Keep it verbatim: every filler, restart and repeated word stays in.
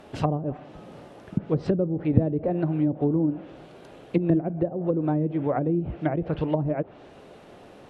الفرائض. والسبب في ذلك أنهم يقولون إن العبد أول ما يجب عليه معرفة الله عز